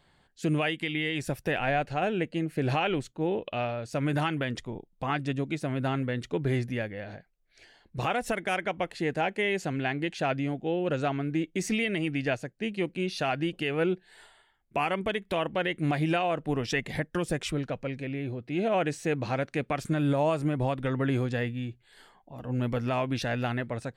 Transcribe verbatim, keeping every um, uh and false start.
सुनवाई के लिए इस हफ्ते आया था, लेकिन फ़िलहाल उसको संविधान बेंच को, पाँच जजों की संविधान बेंच को भेज दिया गया है। भारत सरकार का पक्ष ये था कि समलैंगिक शादियों को रजामंदी इसलिए नहीं दी जा सकती क्योंकि शादी केवल पारंपरिक तौर पर एक महिला और पुरुष, एक हेट्रोसेक्सुअल कपल के लिए ही होती है और इससे भारत के पर्सनल लॉज में बहुत गड़बड़ी हो जाएगी और उनमें बदलाव भी शायद लाने पड़ सकते